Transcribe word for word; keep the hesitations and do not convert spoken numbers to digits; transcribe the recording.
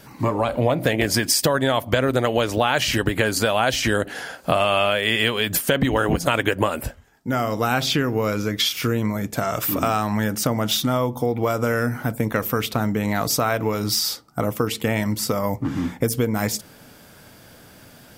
But right, one thing is it's starting off better than it was last year because uh, last year uh, it, it, February was not a good month. No, last year was extremely tough. Mm-hmm. Um, we had so much snow, cold weather. I think our first time being outside was at our first game, so mm-hmm. it's been nice.